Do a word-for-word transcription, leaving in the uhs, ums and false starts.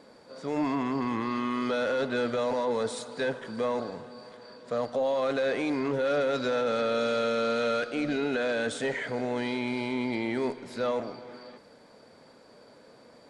ثم أدبر واستكبر فقال إن هذا إلا سحر يؤثر